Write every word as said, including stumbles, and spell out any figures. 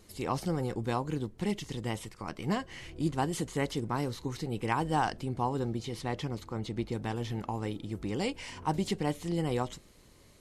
Osnovan je u Beogradu pre četrdeset godina i dvadeset trećeg maja u Skupštini grada tim povodom biće svečanost kojom će biti obeležen ovaj jubilej, a biće predstavljena i